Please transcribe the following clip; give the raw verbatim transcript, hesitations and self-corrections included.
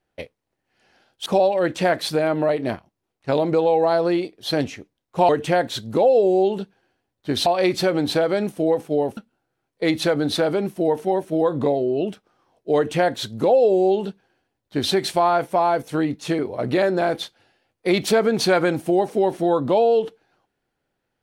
Call or text them right now. Tell them Bill O'Reilly sent you. Call or text GOLD to call eight seven seven, four four four, eight seven seven, four four four, GOLD or text GOLD to six five five three two. Again, that's eight seven seven, four four four, GOLD